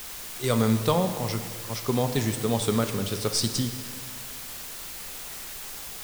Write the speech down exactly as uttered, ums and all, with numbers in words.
Et en même temps, quand je, quand je commentais justement ce match Manchester City,